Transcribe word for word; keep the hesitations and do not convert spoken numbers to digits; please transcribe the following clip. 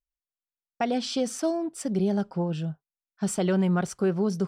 Палящее солнце грело кожу, а соленый морской воздух